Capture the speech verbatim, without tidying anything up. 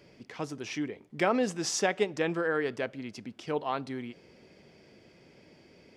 because of the shooting. Gum is the second Denver area deputy to be killed on duty.